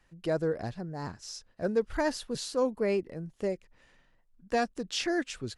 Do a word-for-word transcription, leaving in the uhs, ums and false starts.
together at a mass, and the press was so great and thick that the church was